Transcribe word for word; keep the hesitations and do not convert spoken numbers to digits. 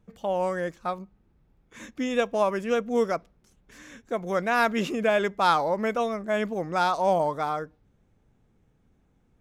พอไงครับพี่จะพอไปช่วยพูดกับกับหัวหน้าพี่ได้หรือเปล่าไม่ต้องให้ผมลาออกอ่ะ